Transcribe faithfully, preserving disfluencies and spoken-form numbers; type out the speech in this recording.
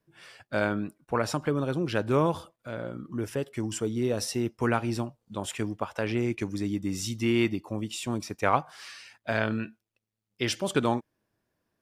Euh, pour la simple et bonne raison que j'adore euh, le fait que vous soyez assez polarisant dans ce que vous partagez, que vous ayez des idées, des convictions, et cetera. Euh, et je pense que dans